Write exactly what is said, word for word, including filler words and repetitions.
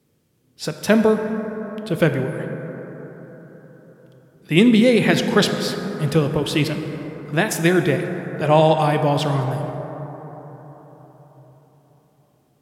September to February. The N B A has Christmas until the postseason. That's their day that all eyeballs are on them.